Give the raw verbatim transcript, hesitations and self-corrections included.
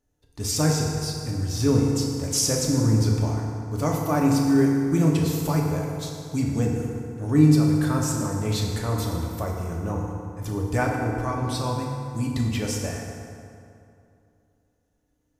Decisiveness and resilience that sets Marines apart. With our fighting spirit, we don't just fight battles, we win them. Marines are the constant our nation counts on to fight the unknown, and through adaptable problem solving, we do just that.